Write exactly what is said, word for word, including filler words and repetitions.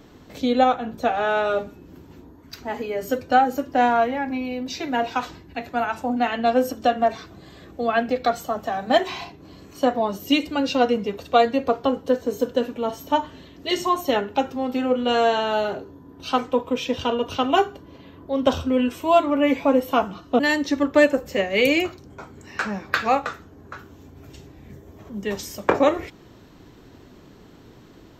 كيلة نتاع ها هي زبده زبده يعني ماشي مالحه، حنا كما نعرفوا هنا عندنا غير الزبده المالحه، وعندي قرصه تاع ملح صافون. الزيت مانيش غادي ندير، كنت باغي ندير بطلت درت الزبده في بلاصتها. ليسونسيال نقدموا نديروا نخلطوا كلشي خلط خلط وندخلوا للفور ونريحوا ريصانا. انا نجيب البيض تاعي ها هو، ندير السكر